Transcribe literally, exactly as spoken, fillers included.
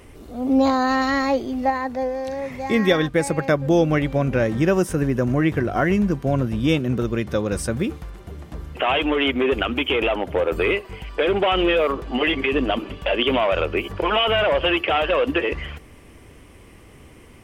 இந்தியாவில் பேசப்பட்ட போ மொழி போன்ற இருபது சதவீத மொழிகள் அழிந்து போனது ஏன் என்பது குறித்த ஒரு செவ்வி. தாய்மொழி மீது நம்பிக்கை இல்லாம போறது, பெரும்பான்மையோர் மொழி மீது நம்பிக்கை அதிகமா வர்றது, பொருளாதார வசதிக்காக வந்து